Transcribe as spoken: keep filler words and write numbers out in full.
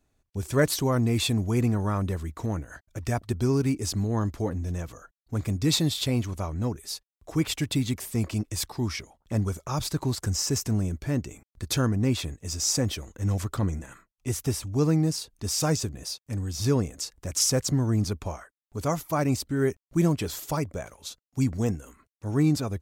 With threats to our nation waiting around every corner, adaptability is more important than ever. When conditions change without notice, quick strategic thinking is crucial. And with obstacles consistently impending, determination is essential in overcoming them. It's this willingness, decisiveness, and resilience that sets Marines apart. With our fighting spirit, we don't just fight battles, we win them. Marines are the